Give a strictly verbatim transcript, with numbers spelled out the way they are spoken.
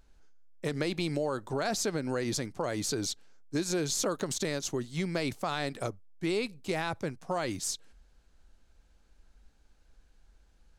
and maybe more aggressive in raising prices, this is a circumstance where you may find a big gap in price